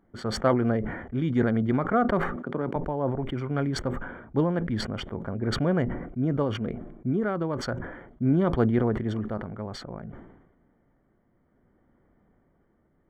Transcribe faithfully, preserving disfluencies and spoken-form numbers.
составленной лидерами демократов, которая попала в руки журналистов, было написано, что конгрессмены не должны ни радоваться, ни аплодировать результатам голосования.